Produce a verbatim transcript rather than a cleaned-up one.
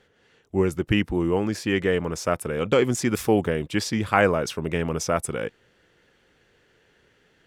Whereas the people who only see a game on a Saturday, or don't even see the full game, just see highlights from a game on a Saturday,